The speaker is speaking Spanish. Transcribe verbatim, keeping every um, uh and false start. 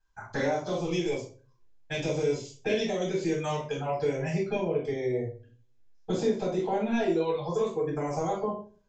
pegada a Estados Unidos. Entonces, técnicamente sí es norte, norte de México, porque, pues sí, está Tijuana y luego nosotros, poquito más abajo.